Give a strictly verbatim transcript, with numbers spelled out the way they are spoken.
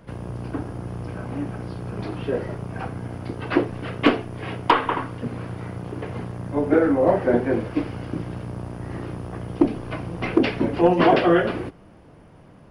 Oh, better than what I'm thinking. I told him what already.